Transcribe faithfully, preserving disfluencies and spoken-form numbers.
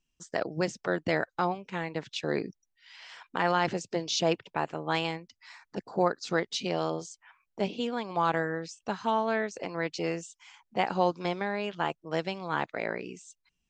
that whispered their own kind of truth. My life has been shaped by the land, the quartz-rich hills, the healing waters, the hollers and ridges that hold memory like living libraries.